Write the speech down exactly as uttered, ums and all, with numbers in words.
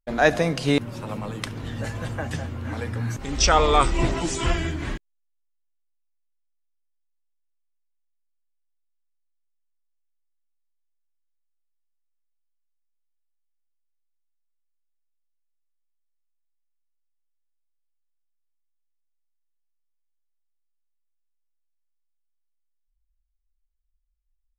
And I think he. Assalamualaikum. Inshallah.